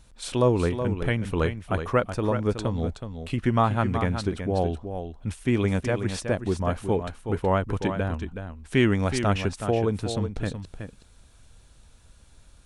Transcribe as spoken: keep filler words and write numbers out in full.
Slowly and painfully I crept along the tunnel, keeping my hand against its wall, and feeling at every step with my foot before I put it down, fearing lest I should fall into some pit.